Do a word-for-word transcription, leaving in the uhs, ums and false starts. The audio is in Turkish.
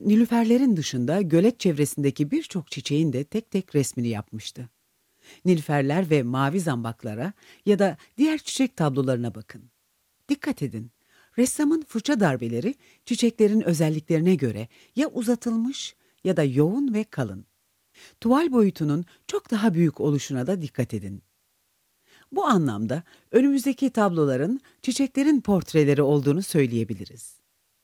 Nilüferlerin dışında gölet çevresindeki birçok çiçeğin de tek tek resmini yapmıştı. Nilüferler ve mavi zambaklara ya da diğer çiçek tablolarına bakın. Dikkat edin, ressamın fırça darbeleri çiçeklerin özelliklerine göre ya uzatılmış ya da yoğun ve kalın. Tuval boyutunun çok daha büyük oluşuna da dikkat edin. Bu anlamda önümüzdeki tabloların çiçeklerin portreleri olduğunu söyleyebiliriz.